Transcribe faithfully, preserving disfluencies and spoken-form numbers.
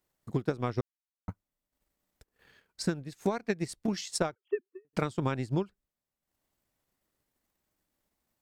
facultăți majore. Sunt foarte dispuși să accepte transumanismul